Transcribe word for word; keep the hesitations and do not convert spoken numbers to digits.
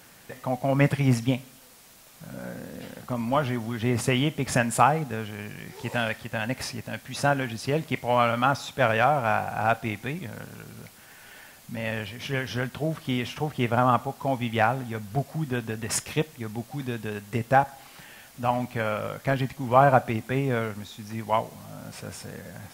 qu'on qu'on maîtrise bien. Euh, comme moi, j'ai, j'ai essayé PixInsight, je, qui, est un, qui, est un ex, qui est un puissant logiciel, qui est probablement supérieur à, à A P P. Euh, mais je, je, je le trouve qu'il je trouve qu'il est vraiment pas convivial. Il y a beaucoup de, de, de scripts, il y a beaucoup de, de, d'étapes. Donc, euh, quand j'ai découvert A P P, euh, je me suis dit, waouh, ça, c'est,